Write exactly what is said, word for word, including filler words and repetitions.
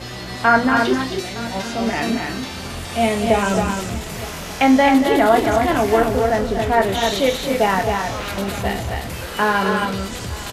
Um, not just women, also men. And, um, and then, you know, I just kind of work with them to try to shift that mindset. Um,